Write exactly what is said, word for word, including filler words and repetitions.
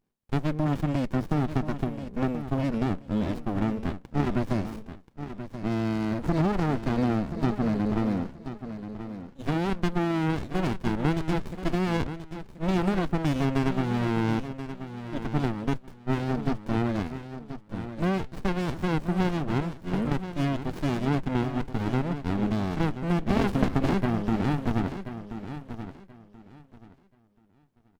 Det var bara för liten stad så att man tog illa upp i skolan. Ja, precis. Kommer du ihåg det här med storfamiljen? Ja, det var jättekul. Men jag tycker det menar med familjen när det var ute på landet. Och jag dotter och jag. Nu ska vi säga på här nivå. Och jag är på serie och kommer ihåg på den. Och med det så kommer jag ihåg det.